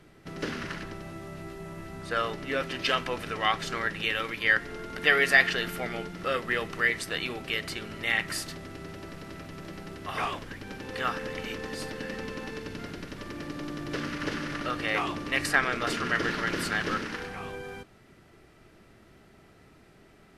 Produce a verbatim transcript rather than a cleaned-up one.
So you have to jump over the rocks in order to get over here. But there is actually a formal, uh, real bridge that you will get to next. Oh my god, I hate this thing. Okay, next time I must remember to bring the sniper.